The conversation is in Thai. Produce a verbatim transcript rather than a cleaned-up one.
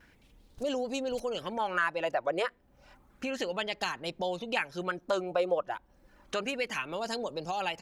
ไม่รู้พี่ไม่รู้คนอื่นเขามองนาเป็นอะไรแต่วันเนี้ยพี่รู้สึกว่าบรรยากาศในโปรทุกอย่างคือมันตึงไปหมดอะจนพี่ไปถามมันว่าทั้งหมดเป็นเพราะอะไร